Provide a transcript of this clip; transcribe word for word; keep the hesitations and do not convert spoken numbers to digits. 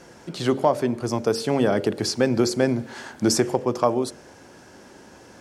qui, je crois, a fait une présentation il y a quelques semaines, deux semaines, de ses propres travaux.